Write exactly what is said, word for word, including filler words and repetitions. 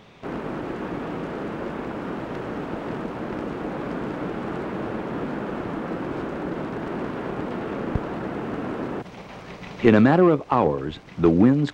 In a matter of hours, the winds